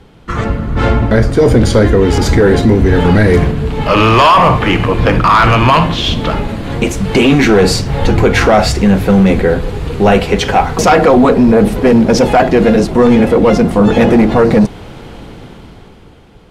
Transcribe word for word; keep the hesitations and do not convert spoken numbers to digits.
I still think Psycho is the scariest movie ever made. A lot of people think I'm a monster. It's dangerous to put trust in a filmmaker like Hitchcock. Psycho wouldn't have been as effective and as brilliant if it wasn't for Anthony Perkins.